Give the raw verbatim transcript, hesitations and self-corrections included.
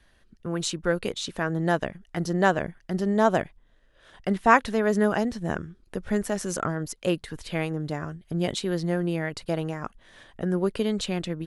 And when she broke it, she found another, and another, and another. In fact, there was no end to them. The princess's arms ached with tearing them down, and yet she was no nearer to getting out, and the wicked enchanter